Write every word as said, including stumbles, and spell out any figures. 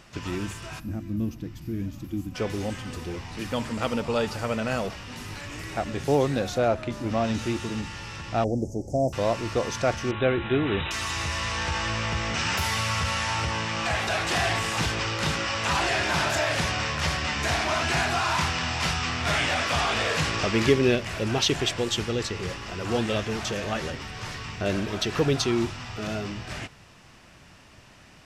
Reviews and have the most experience to do the job we want them to do. So he's gone from having a blade to having an L. Happened before, hasn't it? So I keep reminding people in our wonderful car park we've got a statue of Derek Dooley. I've been given a, a massive responsibility here, and a one that I don't take lightly. And, and to come into um,